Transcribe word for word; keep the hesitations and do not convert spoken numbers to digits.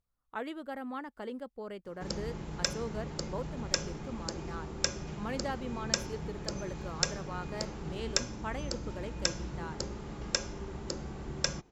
அழிவுகரமான கலிங்கப் போரைத் தொடர்ந்து அசோகர் பௌத்த மதத்திற்கு மாறினார், மனிதாபிமான சீர்திருத்தங்களுக்கு ஆதரவாக மேலும் படையெடுப்புகளைக் கைவிட்டார்.